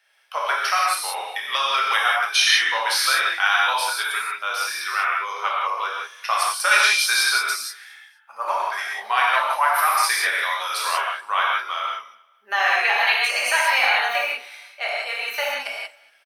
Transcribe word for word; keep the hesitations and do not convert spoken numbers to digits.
Public transport. In London we have the tube, obviously, and lots of different uh, cities around the world have public transportation systems, and a lot of people might not quite fancy getting on those right, right at the moment. No, yeah, and it's exactly, I mean, I think if you think